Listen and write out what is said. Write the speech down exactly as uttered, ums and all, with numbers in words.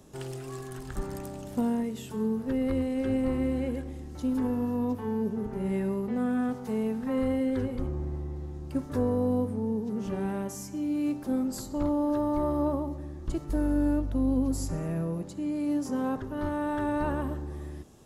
Vai chover, de novo deu na T V, que o povo já se cansou de tanto céu desabar.